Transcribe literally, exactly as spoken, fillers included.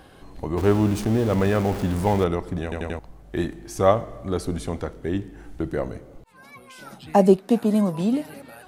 On veut révolutionner la manière dont ils vendent à leurs clients. Et ça, la solution TACPay le permet. Avec P P L Mobile,